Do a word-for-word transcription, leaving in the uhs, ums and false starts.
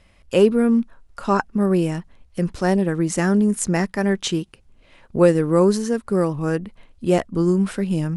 Abram caught Maria and planted a resounding smack on her cheek, where the roses of girlhood yet bloom for him.